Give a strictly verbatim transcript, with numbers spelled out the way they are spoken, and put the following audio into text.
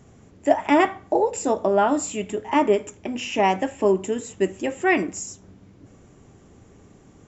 The app also allows you to edit and share the photos with your friends.